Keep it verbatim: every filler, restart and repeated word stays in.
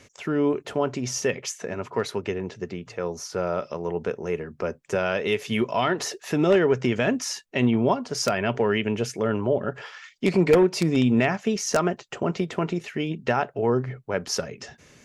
through twenty-sixth. And of course, we'll get into the details uh, a little bit later. But uh, if you aren't familiar with the event and you want to sign up or even just learn more, you can go to the N A F I Summit twenty twenty-three dot org website.